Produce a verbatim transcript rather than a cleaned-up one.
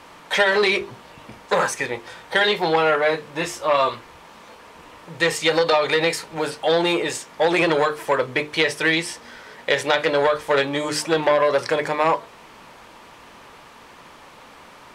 currently, oh, excuse me, currently from what I read, this um, this Yellow Dog Linux was only is only gonna work for the big P S threes. It's not gonna work for the new slim model that's gonna come out.